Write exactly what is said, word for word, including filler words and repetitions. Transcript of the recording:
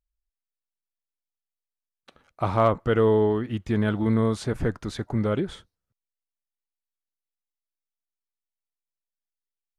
Ajá, pero ¿y tiene algunos efectos secundarios?